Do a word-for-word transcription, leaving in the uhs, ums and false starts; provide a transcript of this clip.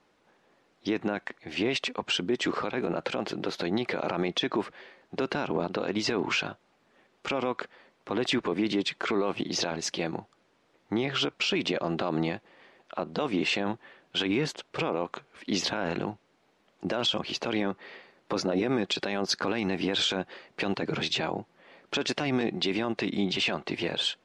Jednak wieść o przybyciu chorego na tron dostojnika Aramejczyków dotarła do Elizeusza. Prorok polecił powiedzieć królowi izraelskiemu: niechże przyjdzie on do mnie, a dowie się, że jest prorok w Izraelu. Dalszą historię poznajemy, czytając kolejne wiersze piątego rozdziału. Przeczytajmy dziewiąty i dziesiąty wiersz.